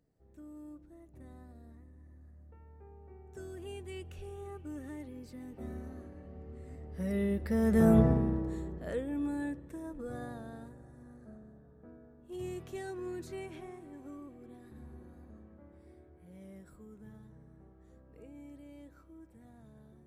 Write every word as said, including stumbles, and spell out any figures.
तू बता, तू ही दिखे अब हर जगह, हर कदम हर मर्तबा, ये क्या मुझे है हो रहा है खुदा मेरे खुदा।